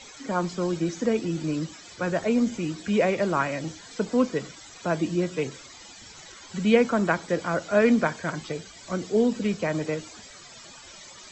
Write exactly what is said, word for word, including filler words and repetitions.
Council yesterday evening by the A N C P A Alliance, supported by the E F F. The D A conducted our own background check on all three candidates